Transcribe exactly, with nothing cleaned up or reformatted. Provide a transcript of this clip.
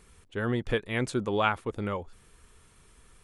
Jeremy Pitt answered the laugh with an oath.